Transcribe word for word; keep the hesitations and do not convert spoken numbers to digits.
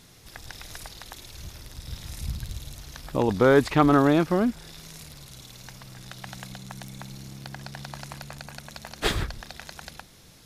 All the birds coming around for him.